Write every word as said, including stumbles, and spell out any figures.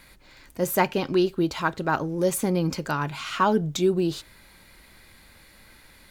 The second week, we talked about listening to God. How do we